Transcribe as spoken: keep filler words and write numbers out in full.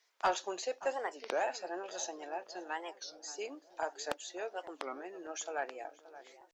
Els conceptes en article seran els assenyalats en l'annex cinc a excepció de complement no salarial.